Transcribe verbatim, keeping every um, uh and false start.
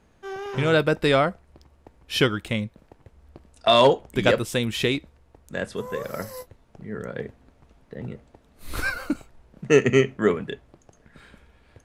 You know what I bet they are? Sugar cane. Oh, they got yep. the same shape. That's what they are. You're right. Dang it. Ruined it.